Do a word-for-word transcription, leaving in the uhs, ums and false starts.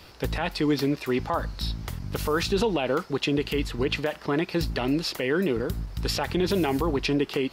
The tattoo is in three parts. The first is a letter, which indicates which vet clinic has done the spay or neuter. The second is a number, which indicates